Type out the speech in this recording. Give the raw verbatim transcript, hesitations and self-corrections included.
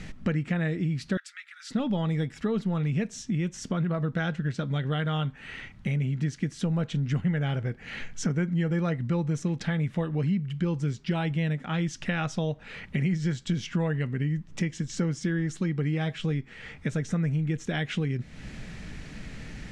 but he kind of he starts making a snowball, and he like throws one, and he hits he hits SpongeBob or Patrick or something like right on, and he just gets so much enjoyment out of it. So then you know they like build this little tiny fort. Well, he builds this gigantic ice castle, and he's just destroying them. But he takes it so seriously, but he actually it's like something he gets to actually